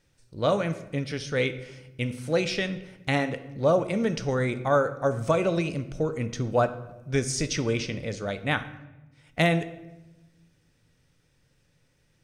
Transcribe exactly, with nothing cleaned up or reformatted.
Low inf- interest rate, inflation, and low inventory are, are vitally important to what the situation is right now. And